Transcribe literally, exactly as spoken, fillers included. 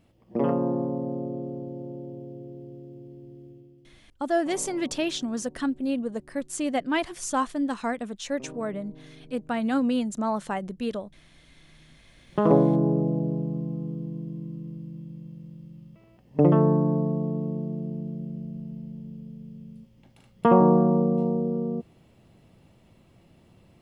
Although this invitation was accompanied with a curtsy that might have softened the heart of a church warden, it by no means mollified the beetle.